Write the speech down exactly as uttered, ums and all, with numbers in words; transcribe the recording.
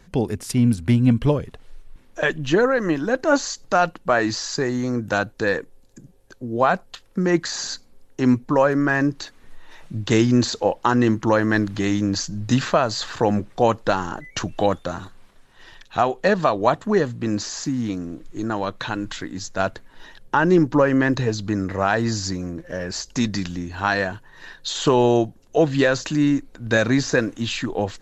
it seems being employed. Uh, Jeremy, let us start by saying that uh, what makes employment gains or unemployment gains differs from quarter to quarter. However, what we have been seeing in our country is that unemployment has been rising uh, steadily higher. So obviously there is an issue of